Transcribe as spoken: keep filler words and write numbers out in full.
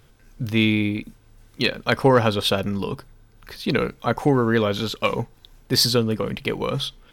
the yeah, Ikora has a saddened look because you know Ikora realizes, oh, this is only going to get worse.